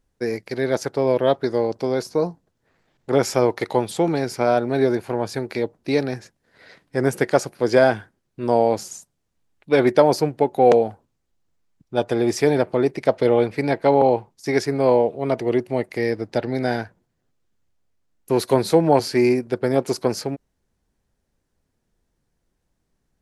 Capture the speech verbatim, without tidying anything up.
de querer hacer todo rápido, todo esto, gracias a lo que consumes, al medio de información que obtienes. En este caso, pues ya nos evitamos un poco la televisión y la política, pero en fin y al cabo sigue siendo un algoritmo que determina tus consumos y dependiendo de tus consumos.